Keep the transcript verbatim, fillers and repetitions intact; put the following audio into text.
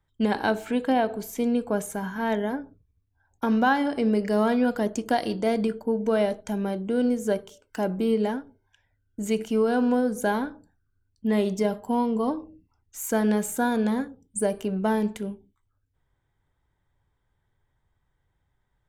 na Afrika ya Kusini kwa Sahara, ambayo imegawanywa katika idadi kubwa ya tamaduni za kikabila zikiwemo za Niger-Congo, sana sana za Kibantu.